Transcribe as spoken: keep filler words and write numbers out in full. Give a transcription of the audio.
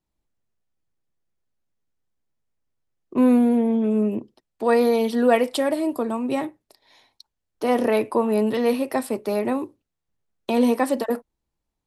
Mm, pues lugares chéveres en Colombia, te recomiendo el eje cafetero. El eje cafetero